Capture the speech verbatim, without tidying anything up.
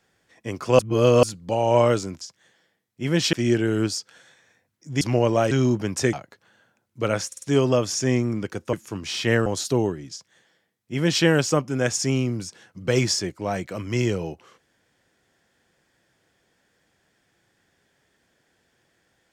in clubs, bars, and even theaters. These more like YouTube and TikTok. But I still love seeing the catharsis from sharing stories. Even sharing something that seems basic, like a meal.